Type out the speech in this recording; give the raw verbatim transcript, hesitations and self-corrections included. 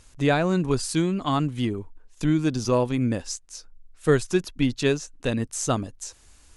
The island was soon on view through the dissolving mists, first its beaches, then its summits.